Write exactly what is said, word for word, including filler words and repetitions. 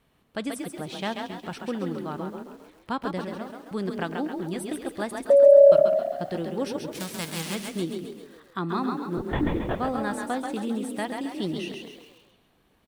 По детской площадке, по школьному двору папа даже взял на прогулку несколько пластиковых фигурок, которые Гоша учился объезжать змейки, а мама нарисовала на асфальте линии старта и финиша.